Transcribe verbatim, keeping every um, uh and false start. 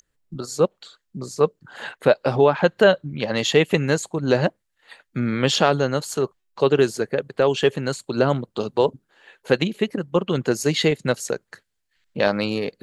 بالظبط بالظبط. فهو حتى يعني شايف الناس كلها مش على نفس قدر الذكاء بتاعه، شايف الناس كلها مضطهداه. فدي فكرة برضو انت ازاي شايف نفسك يعني.